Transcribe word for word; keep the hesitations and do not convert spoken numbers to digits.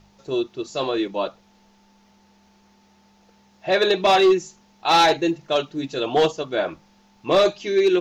to, to some of you, but heavenly bodies are identical to each other, most of them. Mercury, look